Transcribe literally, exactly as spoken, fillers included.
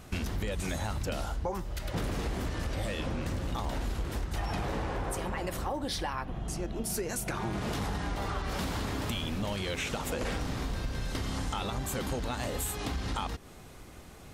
werden härter. Bumm. Helden auf. Sie haben eine Frau geschlagen. Sie hat uns zuerst gehauen. Die neue Staffel. Alarm für Cobra elf. Ab